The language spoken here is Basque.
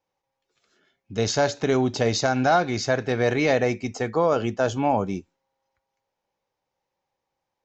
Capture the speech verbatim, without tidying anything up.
Desastre hutsa izan da gizarte berria eraikitzeko egitasmo hori.